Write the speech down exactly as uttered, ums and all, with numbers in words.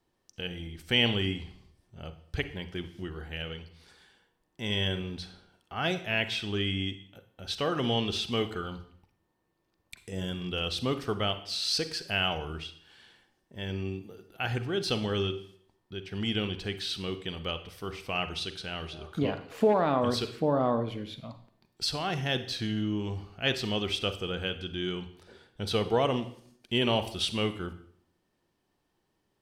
a family uh, picnic that we were having, and I actually I started them on the smoker and uh, smoked for about six hours. And I had read somewhere that, that your meat only takes smoke in about the first five or six hours of the cook. Yeah, four hours, so, four hours or so. So I had to, I had some other stuff that I had to do. And so I brought them in off the smoker.